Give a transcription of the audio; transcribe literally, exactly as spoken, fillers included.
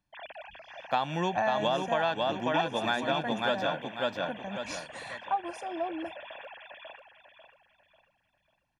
Kamrup Goalpara Goalpara Bongaigaon Kokrajhar Kokrajhar Kokrajhar